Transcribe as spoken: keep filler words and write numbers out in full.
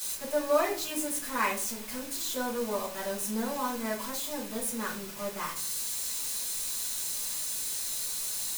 But the Lord Jesus Christ had come to show the world that it was no longer a question of this mountain or that.